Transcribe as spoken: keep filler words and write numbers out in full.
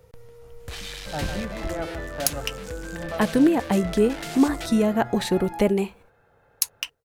Atumia aingĩ makiaga ũcũrũ tene